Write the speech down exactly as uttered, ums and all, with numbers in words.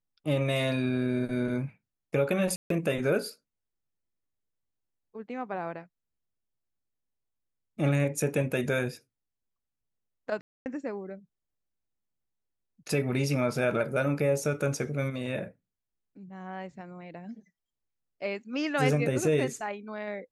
En el, creo que en el setenta y dos. Última palabra. En el setenta y dos. Totalmente seguro. Segurísimo, o sea, la verdad nunca he estado tan seguro en mi vida. Nada, esa no era. Es mil Sesenta y novecientos seis. setenta y nueve.